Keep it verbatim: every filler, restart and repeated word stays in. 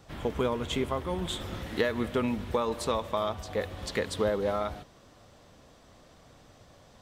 Hope we all achieve our goals. Yeah, we've done well so far to get to get to where we are.